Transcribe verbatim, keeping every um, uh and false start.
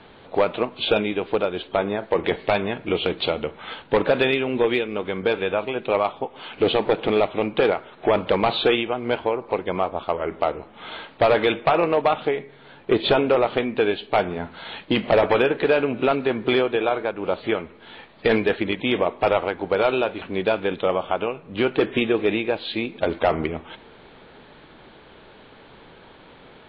Cuatro se han ido fuera de España porque España los ha echado. Porque ha tenido un gobierno que en vez de darle trabajo los ha puesto en la frontera. Cuanto más se iban mejor, porque más bajaba el paro. Para que el paro no baje echando a la gente de España y para poder crear un plan de empleo de larga duración, en definitiva, para recuperar la dignidad del trabajador, yo te pido que digas sí al cambio.